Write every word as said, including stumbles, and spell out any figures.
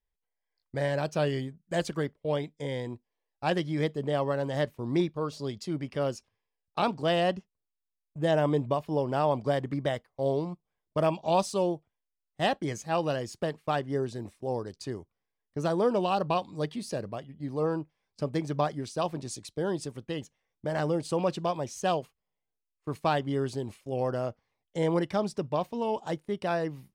Man, I tell you, that's a great point, and I think you hit the nail right on the head for me personally, too, because I'm glad that I'm in Buffalo now. I'm glad to be back home, but I'm also happy as hell that I spent five years in Florida, too, because I learned a lot about, like you said, about you, you learn some things about yourself and just experience different things. Man, I learned so much about myself for five years in Florida, and when it comes to Buffalo, I think I've